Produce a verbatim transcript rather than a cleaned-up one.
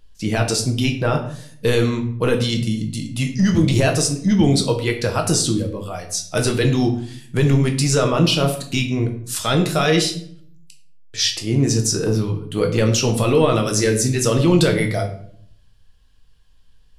die härtesten Gegner ähm, oder die, die, die, die Übung, die härtesten Übungsobjekte hattest du ja bereits. Also wenn du, wenn du mit dieser Mannschaft gegen Frankreich bestehen ist jetzt, also du, die haben es schon verloren, aber sie sind jetzt auch nicht untergegangen.